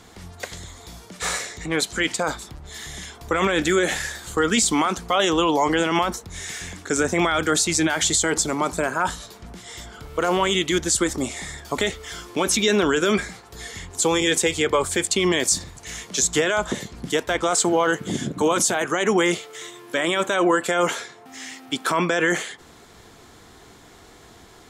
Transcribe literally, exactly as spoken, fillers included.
and it was pretty tough. But I'm gonna do it for at least a month, probably a little longer than a month, because I think my outdoor season actually starts in a month and a half. But I want you to do this with me, okay? Once you get in the rhythm, it's only gonna take you about fifteen minutes. Just get up, get that glass of water, go outside right away, bang out that workout, become better.